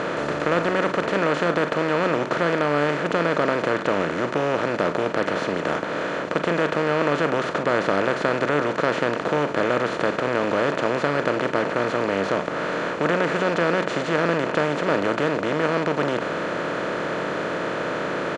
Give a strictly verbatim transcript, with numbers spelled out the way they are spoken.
블라디미르 푸틴 러시아 대통령은 우크라이나와의 휴전에 관한 결정을 유보한다고 밝혔습니다. 푸틴 대통령은 어제 모스크바에서 알렉산드르 루카셴코 벨라루스 대통령과의 정상회담 뒤 발표한 성명에서 우리는 휴전 제안을 지지하는 입장이지만 여기엔 미묘한 부분이